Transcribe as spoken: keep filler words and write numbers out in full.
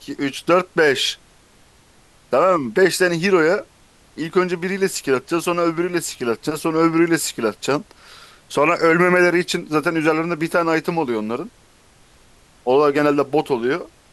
iki, üç, dört, beş. Tamam mı? beş tane hero'ya ilk önce biriyle skill atacaksın. Sonra öbürüyle skill atacaksın. Sonra öbürüyle skill atacaksın. Sonra ölmemeleri için zaten üzerlerinde bir tane item oluyor onların. O da genelde bot oluyor.